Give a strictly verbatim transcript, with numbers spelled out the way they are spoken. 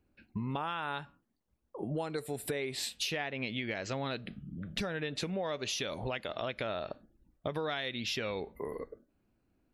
my wonderful face chatting at you guys. I want to turn it into more of a show, like a like a a variety show